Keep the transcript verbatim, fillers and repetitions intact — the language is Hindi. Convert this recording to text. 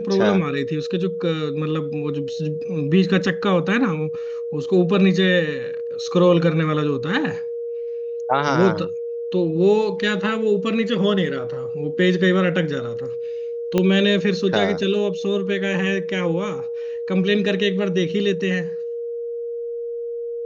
अच्छा। प्रॉब्लम आ रही थी उसके जो क- मतलब वो जो बीच का चक्का होता है ना, वो उसको ऊपर नीचे स्क्रॉल करने वाला जो होता है हाँ हाँ वो हाँ। त, तो वो क्या था, वो ऊपर नीचे हो नहीं रहा था, वो पेज कई बार अटक जा रहा था। तो मैंने फिर सोचा कि अच्छा। चलो अब सौ रुपए का है, क्या हुआ, कंप्लेन करके एक बार देख ही लेते हैं।